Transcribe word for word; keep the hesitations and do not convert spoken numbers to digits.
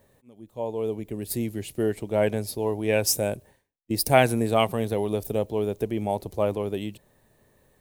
that we call, Lord, that we can receive your spiritual guidance. Lord, we ask that these tithes and these offerings that were lifted up, Lord, that they be multiplied, Lord, that you